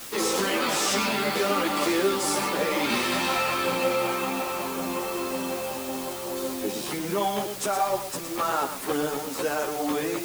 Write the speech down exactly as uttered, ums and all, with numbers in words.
Don't talk to my friends that way.